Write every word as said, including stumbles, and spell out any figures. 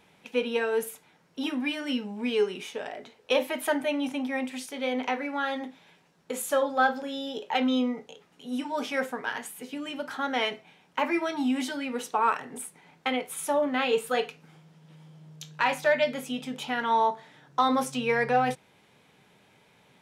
videos, you really, really should. If it's something you think you're interested in, everyone is so lovely. I mean, you will hear from us. If you leave a comment, everyone usually responds, and it's so nice. Like, I started this YouTube channel almost a year ago.